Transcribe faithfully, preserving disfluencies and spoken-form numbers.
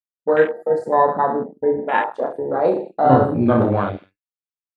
work, first of all, probably bring back Jeffrey Wright. Um, oh, number one.